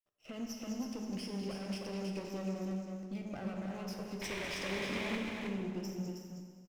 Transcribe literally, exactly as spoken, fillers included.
Fans vermuteten schon die Einstellung der Sendung, blieben aber mangels offizieller Stellungnahme ungewiss.